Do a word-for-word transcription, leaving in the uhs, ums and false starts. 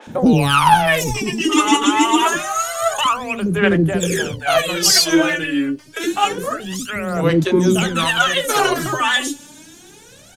Why? I don't want to do it again. I'm not gonna lie to you. I'm pretty sure. Wait, can you zoom out? It's gonna crash.